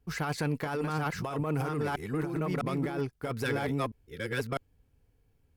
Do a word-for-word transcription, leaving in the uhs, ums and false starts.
शासनकालमा बर्मनहरूले बङ्गाल कब्जा गरे।